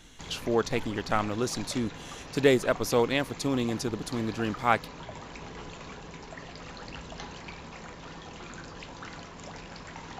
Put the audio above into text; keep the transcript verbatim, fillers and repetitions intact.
for taking your time to listen to today's episode and for tuning into the Between the Dream podcast.